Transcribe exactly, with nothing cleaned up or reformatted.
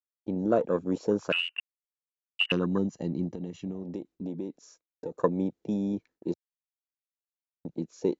In light of recent developments and international de- debates, the committee is it said